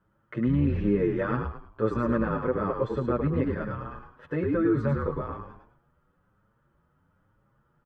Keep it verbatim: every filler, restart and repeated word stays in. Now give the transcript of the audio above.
Kníh je ja, to znamená prvá osoba vynechaná. V tejto ju zachoval.